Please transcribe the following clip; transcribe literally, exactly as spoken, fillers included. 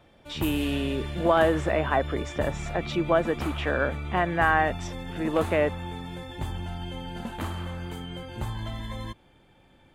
She was a high priestess, and she was a teacher, and that if we look at